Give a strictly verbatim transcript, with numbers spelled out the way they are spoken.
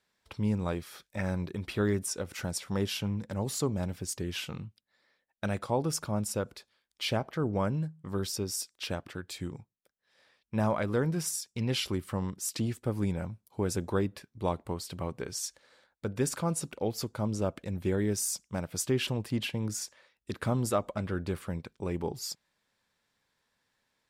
me in life and in periods of transformation and also manifestation. And I call this concept chapter one versus chapter two. Now, I learned this initially from Steve Pavlina, who has a great blog post about this. But this concept also comes up in various manifestational teachings. It comes up under different labels.